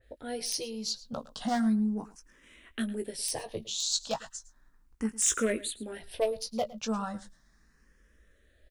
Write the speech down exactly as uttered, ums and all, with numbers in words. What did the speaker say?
I cease, not caring what, and with a savage scat that scrapes my throat let drive.